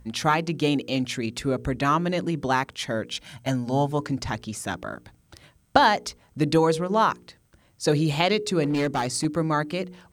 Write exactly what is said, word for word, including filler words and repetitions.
and tried to gain entry to a predominantly black church in Louisville, Kentucky suburb. But the doors were locked, so he headed to a nearby supermarket